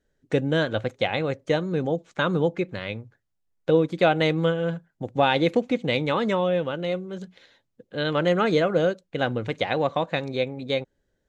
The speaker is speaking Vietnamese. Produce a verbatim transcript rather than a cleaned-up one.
Kinh á là phải trải qua chín mươi mốt tám mươi mốt kiếp nạn. Tôi chỉ cho anh em ờ, một vài giây phút kiếp nạn nhỏ nhoi mà anh em ờ, mà anh em nói vậy đâu được, cái là mình phải trải qua khó khăn gian gian